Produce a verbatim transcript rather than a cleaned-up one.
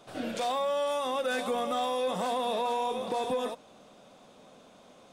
بار گناه بابا